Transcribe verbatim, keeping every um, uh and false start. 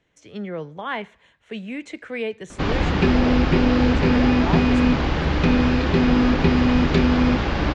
in your life for you to create the solution.